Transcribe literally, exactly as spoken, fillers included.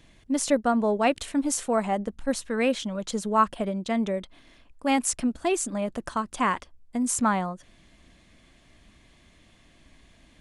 Mister Bumble wiped from his forehead the perspiration which his walk had engendered, glanced complacently at the cocked hat, and smiled.